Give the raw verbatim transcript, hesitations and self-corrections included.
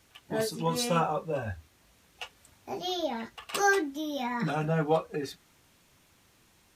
What's, what's that up there? Deer. Oh dear. No, no, what is...